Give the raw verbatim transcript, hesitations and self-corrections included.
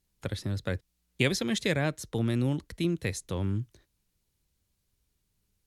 strašne rozprávať. Ja by som ešte rád spomenul k tým testom,